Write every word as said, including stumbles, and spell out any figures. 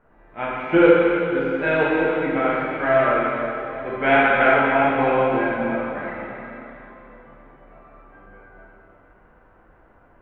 I'm shook, this L took me by surprise. The bat rattled my bones and my brain.